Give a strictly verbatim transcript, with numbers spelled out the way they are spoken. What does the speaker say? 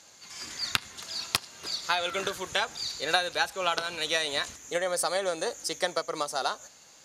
Hi welcome to food tape. என்னடா இது basketball ஆடுதான்னு நினைக்காதீங்க. என்னுடைய சமையல் வந்து சிக்கன் பெப்பர் மசாலா.